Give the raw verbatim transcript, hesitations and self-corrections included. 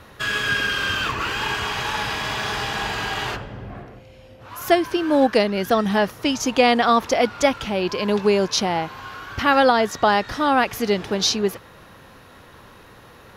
Sophie Morgan is on her feet again after a decade in a wheelchair, paralysed by a car accident when she was